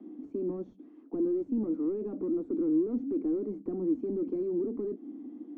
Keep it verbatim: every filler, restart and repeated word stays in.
Decimos, cuando decimos ruega por nosotros los pecadores, estamos diciendo que hay un grupo de